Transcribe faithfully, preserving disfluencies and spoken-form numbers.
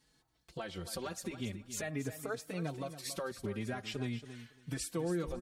Pleasure. So let's dig in. Sandy, the first thing I'd love to start with is actually the story of